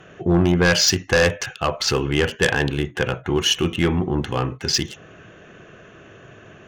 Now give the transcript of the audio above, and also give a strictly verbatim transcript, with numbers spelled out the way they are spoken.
Universität, absolvierte ein Literaturstudium und wandte sich